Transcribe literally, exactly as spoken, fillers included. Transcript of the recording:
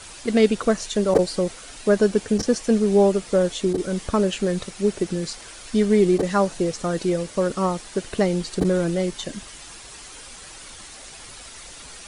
It may be questioned also whether the consistent reward of virtue and punishment of wickedness be really the healthiest ideal for an art that claims to mirror nature.